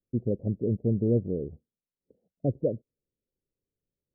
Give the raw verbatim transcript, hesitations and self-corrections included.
people that come to interim delivery. Except